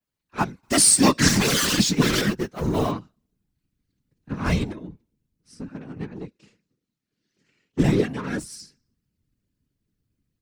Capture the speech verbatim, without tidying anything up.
عم تسلك في إرادة الله، عينه سهران عليك، لا ينعس